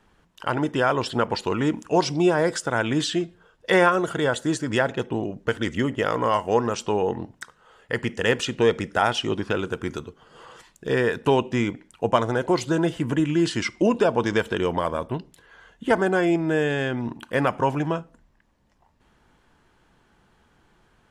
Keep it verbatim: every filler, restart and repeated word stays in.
αν μη τι άλλο στην αποστολή, ως μία έξτρα λύση εάν χρειαστεί στη διάρκεια του παιχνιδιού και αν ο αγώνας το επιτρέψει, το επιτάσσει, ό,τι θέλετε πείτε το. Ε, το ότι ο Παναθηναϊκός δεν έχει βρει λύσεις ούτε από τη δεύτερη ομάδα του, για μένα είναι ένα πρόβλημα